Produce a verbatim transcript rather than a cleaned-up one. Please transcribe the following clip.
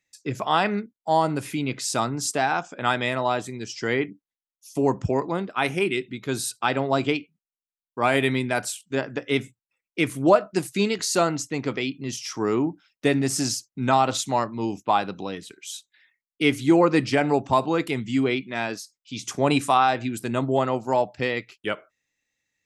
if I'm on the Phoenix Suns staff and I'm analyzing this trade for Portland, I hate it because I don't like Ayton, right? I mean, that's the, the, if if what the Phoenix Suns think of Ayton is true, then this is not a smart move by the Blazers. If you're the general public and view Ayton as he's twenty-five, he was the number one overall pick. Yep.